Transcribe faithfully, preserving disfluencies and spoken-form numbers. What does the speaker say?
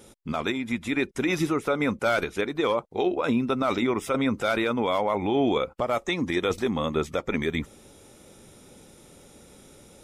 na Lei de Diretrizes Orçamentárias, L D O, ou ainda na Lei Orçamentária Anual, a LOA, para atender às demandas da primeira infância.